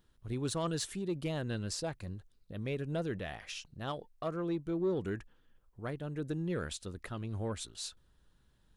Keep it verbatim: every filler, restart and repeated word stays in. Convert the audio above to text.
But he was on his feet again in a second and made another dash, now utterly bewildered, right under the nearest of the coming horses.